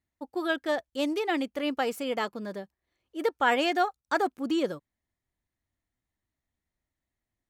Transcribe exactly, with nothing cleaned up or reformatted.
ബുക്കുകൾക്ക് എന്തിനാണ് ഇത്രയും പൈസ ഈടാക്കുന്നത്? ഇത് പഴയതോ അതോ പുതിയതോ?